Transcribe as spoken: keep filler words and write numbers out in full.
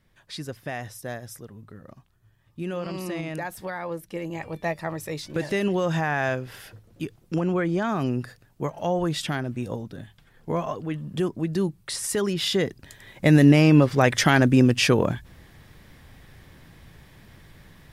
she's a fast-ass little girl. You know what mm, I'm saying? That's where I was getting at with that conversation. But yeah. then we'll have, when we're young, we're always trying to be older. We're all, we do we do silly shit in the name of like trying to be mature.